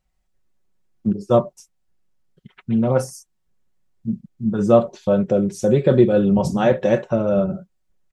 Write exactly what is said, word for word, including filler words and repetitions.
بالظبط. انما الس- بالظبط، فانت السبيكه بيبقى المصنعيه بتاعتها